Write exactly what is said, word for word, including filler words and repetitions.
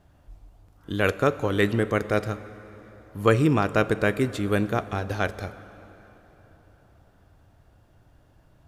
लड़का कॉलेज में पढ़ता था, वही माता पिता के जीवन का आधार था।